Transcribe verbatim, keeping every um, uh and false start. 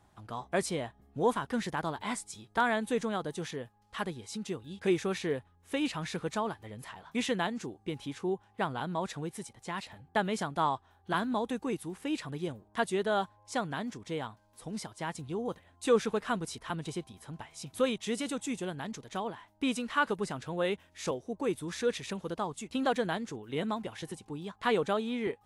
昂高，而且魔法更是达到了 S 级。当然，最重要的就是他的野心只有一，可以说是非常适合招揽的人才了。于是男主便提出让蓝毛成为自己的家臣，但没想到蓝毛对贵族非常的厌恶，他觉得像男主这样从小家境优渥的人，就是会看不起他们这些底层百姓，所以直接就拒绝了男主的招来。毕竟他可不想成为守护贵族奢侈生活的道具。听到这，男主连忙表示自己不一样，他有朝一日